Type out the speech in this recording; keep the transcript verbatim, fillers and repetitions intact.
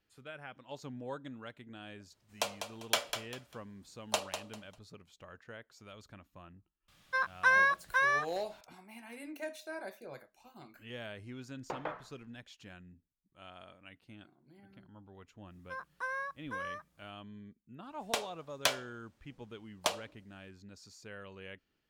So that happened. Also, Morgan recognized the, the little kid from some random episode of Star Trek, so that was kind of fun. Um, oh, that's cool. Oh, man, I didn't catch that. I feel like a punk. Yeah, he was in some episode of Next Gen, uh, and I can't oh, I can't remember which one. But anyway, um, not a whole lot of other people that we recognize necessarily. I